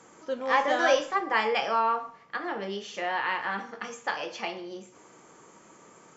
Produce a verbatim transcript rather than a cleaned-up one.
I don't know it's some dialect lor I'm not really sure I uh I suck at Chinese